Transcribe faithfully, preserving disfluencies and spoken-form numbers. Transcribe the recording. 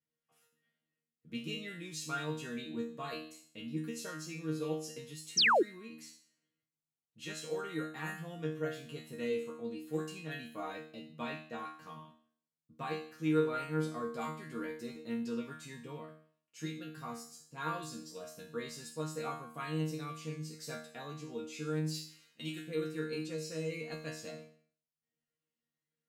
Begin your new smile journey with Byte, and you could start seeing results in just two to three weeks. Just order your at-home impression kit today for only fourteen ninety-five at byte dot com. Byte clear aligners are doctor-directed and delivered to your door. Treatment costs thousands less than braces, plus they offer financing options, accept eligible insurance, and you can pay with your H S A, F S A.